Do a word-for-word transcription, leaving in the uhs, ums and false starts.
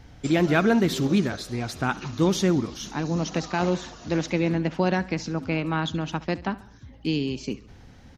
Miriam, ya hablan de subidas de hasta dos euros. Algunos pescados de los que vienen de fuera, que es lo que más nos afecta, y sí,